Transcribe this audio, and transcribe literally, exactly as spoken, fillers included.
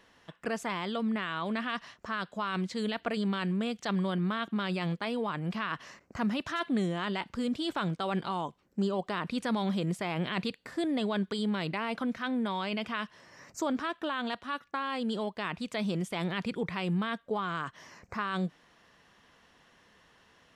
กระแสลมหนาวนะคะพาความชื้นและปริมาณเมฆจำนวนมากมายังไต้หวันค่ะทำให้ภาคเหนือและพื้นที่ฝั่งตะวันออกมีโอกาสที่จะมองเห็นแสงอาทิตย์ขึ้นในวันปีใหม่ได้ค่อนข้างน้อยนะคะส่วนภาคกลางและภาคใต้มีโอกาสที่จะเห็นแสงอาทิตย์อุทัยมากกว่าทาง